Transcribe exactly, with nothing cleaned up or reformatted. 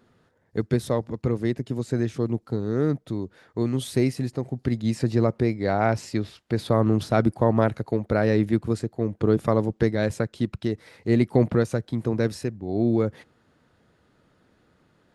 E o pessoal aproveita que você deixou no canto, ou não sei se eles estão com preguiça de ir lá pegar, se o pessoal não sabe qual marca comprar, e aí viu que você comprou e fala, vou pegar essa aqui, porque ele comprou essa aqui, então deve ser boa.